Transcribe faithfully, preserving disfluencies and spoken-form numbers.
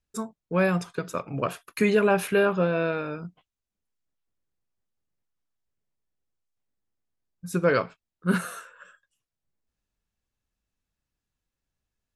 Ouais, un truc comme ça. Bref, cueillir la fleur, euh, c'est pas grave.